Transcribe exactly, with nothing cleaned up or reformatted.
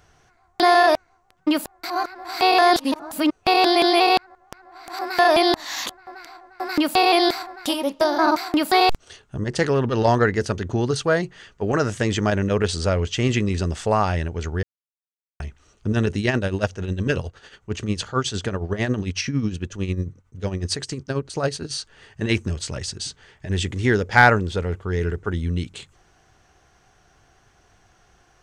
You you feel you feel. It may take a little bit longer to get something cool this way, but one of the things you might have noticed is I was changing these on the fly, and it was real. And then at the end, I left it in the middle, which means Hurst is going to randomly choose between going in sixteenth note slices and eighth note slices. And as you can hear, the patterns that are created are pretty unique.